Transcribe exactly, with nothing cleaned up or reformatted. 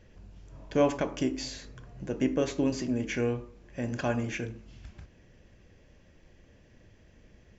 twelve Cupcakes The Paper Stone Signature and Carnation